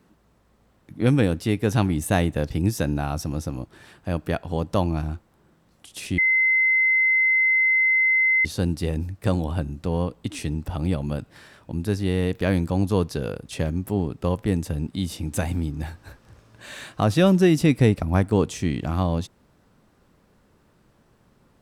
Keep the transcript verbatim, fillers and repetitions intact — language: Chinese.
原本有接歌唱比赛的评审啊，什么什么，还有表活动啊，去一瞬间跟我很多一群朋友们，我们这些表演工作者全部都变成疫情灾民了。好，希望这一切可以赶快过去，然后